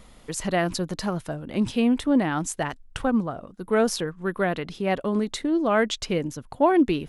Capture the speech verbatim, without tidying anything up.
had answered the telephone and came to announce that Twemlow, the grocer, regretted he had only two large tins of corned beef